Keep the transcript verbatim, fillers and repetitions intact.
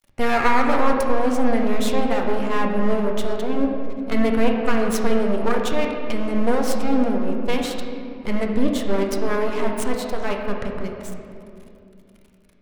There are all the old toys in the nursery that we had when we were children, and the grapevine swing in the orchard, and the mill stream where we fished, and the beech woods where we had such delightful picnics.